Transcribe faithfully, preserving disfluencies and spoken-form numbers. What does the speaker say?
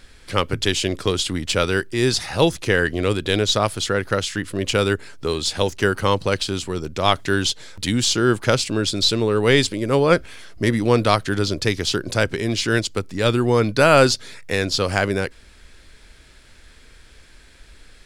competition close to each other is healthcare. You know, the dentist's office right across the street from each other, those healthcare complexes where the doctors do serve customers in similar ways. But you know what? Maybe one doctor doesn't take a certain type of insurance, but the other one does. And so having that